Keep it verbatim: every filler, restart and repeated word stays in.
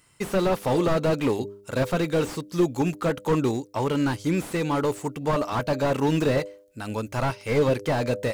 ಈ ಸಲ ಫೌಲ್ ಆದಾಗ್ಲೂ ರೆಫರಿಗಳ ಸುತ್ತಲೂ ಗುಂಪು ಕಟ್ಕೊಂಡು ಅವರನ್ನ ಹಿಂಸೆ ಮಾಡೋ ಫುಟ್ಬಾಲ್ ಆಟಗಾರರು ಅಂದ್ರೆ ನಂಗೊಂಥರ ಹೇವರ್ಕೆ ಆಗತ್ತೆ.